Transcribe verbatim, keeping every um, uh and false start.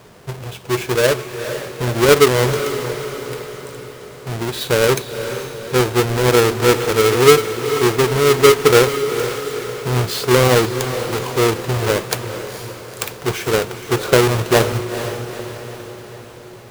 Let's push it up. And the other one, on this side, has the metal bucket over it. Push the metal bucket up and slide the whole thing up. Push it up. That's how you unplug it.